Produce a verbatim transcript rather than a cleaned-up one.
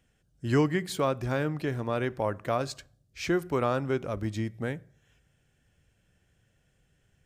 योगिक स्वाध्यायम के हमारे podcast Shiv Purana with Abhijit में